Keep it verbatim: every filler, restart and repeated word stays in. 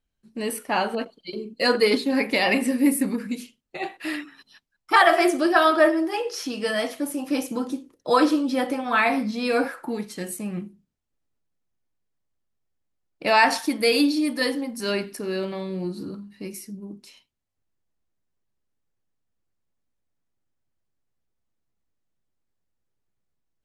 Nesse caso aqui, eu deixo hackearem seu Facebook. Cara, Facebook é uma coisa muito antiga, né? Tipo assim, Facebook hoje em dia tem um ar de Orkut, assim. Eu acho que desde dois mil e dezoito eu não uso Facebook.